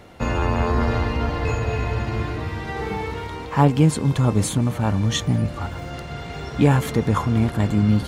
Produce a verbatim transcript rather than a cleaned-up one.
هرگز اون تابستون رو فراموش نمی کنم. یه هفته به خونه قدیمی